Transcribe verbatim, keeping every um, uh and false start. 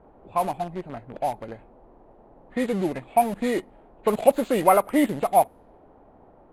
เข้ามาห้องพี่ทำไมหนูออกไปเลยพี่จะอยู่ในห้องพี่จนครบสิบสี่วันแล้วพี่ถึงจะออก